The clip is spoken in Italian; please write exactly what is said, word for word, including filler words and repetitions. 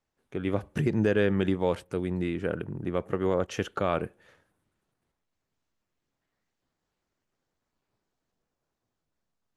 che li va a prendere e me li porta, quindi cioè, li va proprio a cercare.